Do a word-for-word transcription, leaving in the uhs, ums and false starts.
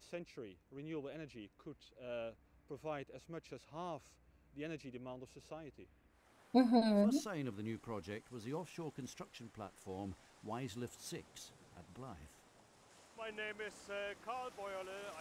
century, renewable energy could uh, provide as much as half the energy demand of society. Mm-hmm. The first sign of the new project was the offshore construction platform Wiselift six at Blyth. My name is uh, Carl Boyerle.